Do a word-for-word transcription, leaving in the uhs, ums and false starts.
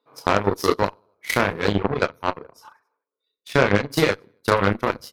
财不自断，善人永远发不了财。劝人戒赌，教人赚钱，